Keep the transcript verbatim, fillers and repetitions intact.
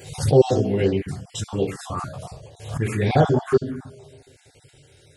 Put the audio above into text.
all the way to book five. If you haven't